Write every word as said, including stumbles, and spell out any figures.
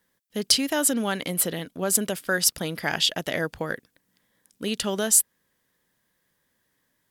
The two thousand one incident wasn't the first plane crash at the airport. Lee told us,